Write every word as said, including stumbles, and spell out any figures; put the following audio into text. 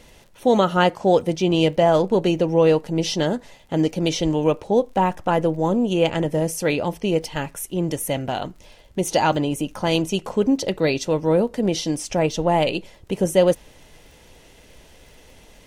Former High Court Virginia Bell will be the Royal Commissioner, and the Commission will report back by the one-year anniversary of the attacks in December. Mister Albanese claims he couldn't agree to a Royal Commission straight away because there was